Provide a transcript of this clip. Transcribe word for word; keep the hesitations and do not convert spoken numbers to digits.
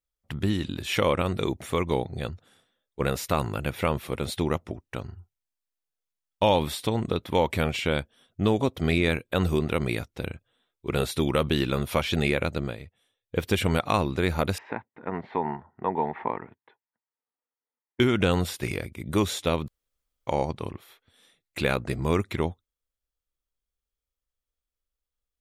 bil körande uppför gången och den stannade framför den stora porten. Avståndet var kanske något mer än hundra meter och den stora bilen fascinerade mig eftersom jag aldrig hade sett en sån någon gång förut. Ur den steg Gustav Adolf, klädd i mörk rock